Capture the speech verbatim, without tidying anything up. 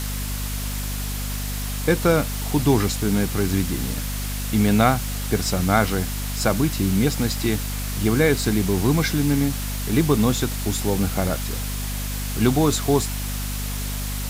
Это художественное произведение. Имена, персонажи, события и местности являются либо вымышленными, либо носят условный характер. Любое сходство